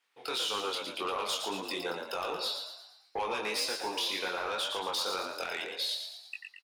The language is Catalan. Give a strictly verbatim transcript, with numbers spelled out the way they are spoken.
Moltes zones litorals continentals poden ésser considerades com a sedentàries.